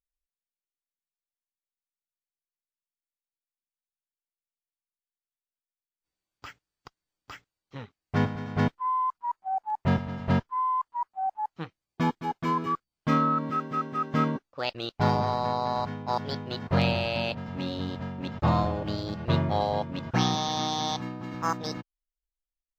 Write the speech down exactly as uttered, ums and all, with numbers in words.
Que mi o o mi mi que mi mi o mi mi o mi que o mi